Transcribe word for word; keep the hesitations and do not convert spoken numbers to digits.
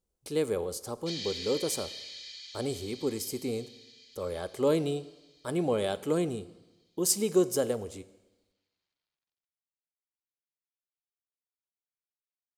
इतलें वेवस्थापन बदलत आसा आनी हे परिस्थितींत तळयांतलोय न्ही आनी मळयांतलोय न्ही असली गत जाल्या म्हजी.